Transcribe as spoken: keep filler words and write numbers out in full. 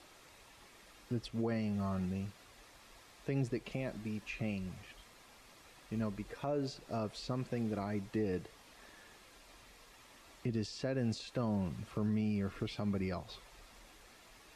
that's weighing on me, things that can't be changed. You know, because of something that I did, it is set in stone for me or for somebody else.